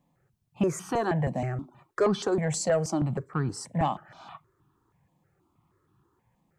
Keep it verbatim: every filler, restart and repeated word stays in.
He said unto them, Go show yourselves unto the priests. Now,